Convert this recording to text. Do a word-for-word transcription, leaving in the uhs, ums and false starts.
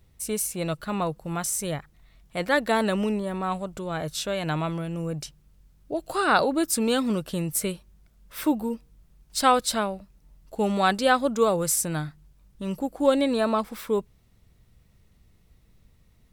siesie no kama Kumasi a ɛda Ghana mu nneɛma ahodoɔ a ɛkyerɛ yɛ n'amammerɛ no wadi. Wokɔ a wobetumi ahunu kente, fugu, chow chow, kɔnmuade ahodoɔ a wɔasina, nkukuo ne nneɛma foforɔ